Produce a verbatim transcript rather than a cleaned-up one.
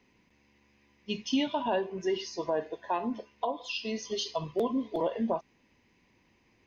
Die Tiere halten sich, soweit bekannt, ausschließlich am Boden oder im Wasser.